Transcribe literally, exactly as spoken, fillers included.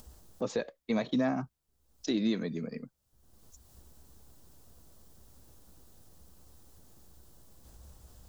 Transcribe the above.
O sea, imagina. Sí, dime, dime, dime.